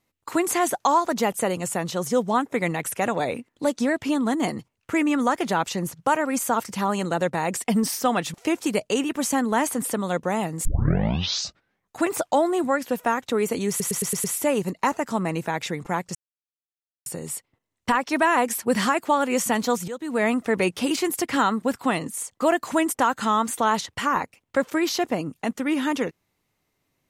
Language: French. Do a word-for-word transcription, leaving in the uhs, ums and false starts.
Quince has all the jet-setting essentials you'll want for your next getaway, like European linen, premium luggage options, buttery soft Italian leather bags, and so much fifty to eighty percent less than similar brands. Quince only works with factories that use safe and ethical manufacturing practices. Pack your bags with high-quality essentials you'll be wearing for vacations to come with Quince. Go to quince.com slash pack for free shipping and three hundred